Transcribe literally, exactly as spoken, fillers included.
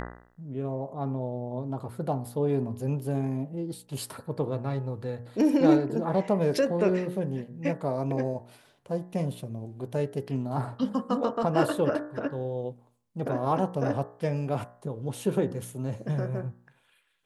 いや、あの、なんか普段そういうの全然意識したことがないので、いや、改めてこうちょっと いうふうになんかあの、体験者の具体的な話を聞くと、やっぱ新たな発見があって面白いですね。